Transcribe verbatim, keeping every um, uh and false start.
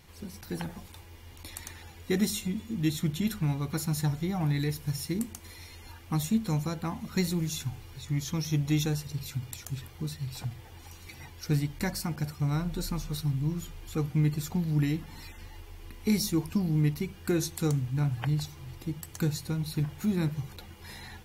Ça, c'est très important. Il y a des, su des sous-titres, mais on ne va pas s'en servir, on les laisse passer. Ensuite, on va dans résolution. Résolution, j'ai déjà sélectionné. Je vais resélectionner. Je choisis quatre cent quatre-vingts, deux cent soixante-douze, soit vous mettez ce que vous voulez. Et surtout, vous mettez custom dans la liste. Vous mettez custom, c'est le plus important.